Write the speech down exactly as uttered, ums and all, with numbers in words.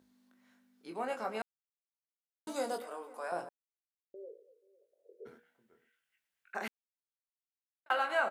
이번에 가면 한국에나 돌아올 거야. 하려면